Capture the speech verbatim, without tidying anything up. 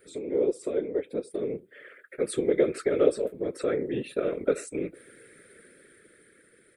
du mir was zeigen möchtest, dann kannst du mir ganz gerne das auch mal zeigen, wie ich da am besten